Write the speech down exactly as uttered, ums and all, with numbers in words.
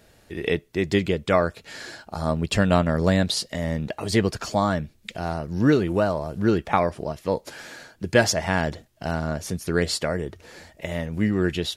it, it, it did get dark. Um, we turned on our lamps, and I was able to climb uh, really well, uh, really powerful. I felt the best I had uh, since the race started, and we were just